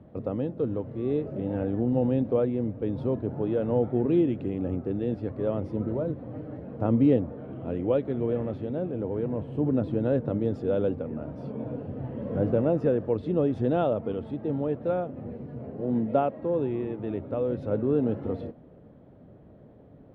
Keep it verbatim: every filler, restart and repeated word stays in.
Departamento, lo que en algún momento alguien pensó que podía no ocurrir y que las intendencias quedaban siempre igual, también, al igual que el gobierno nacional, en los gobiernos subnacionales también se da la alternancia. La alternancia de por sí no dice nada, pero sí te muestra un dato de, del estado de salud de nuestro sistema.